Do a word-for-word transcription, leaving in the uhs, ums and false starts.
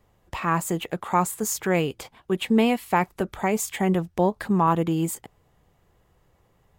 passage across the strait, which may affect the price trend of bulk commodities.